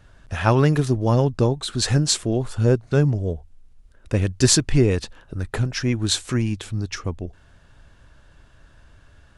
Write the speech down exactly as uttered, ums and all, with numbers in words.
The howling of the wild dogs was henceforth heard no more. They had disappeared, and the country was freed from the trouble.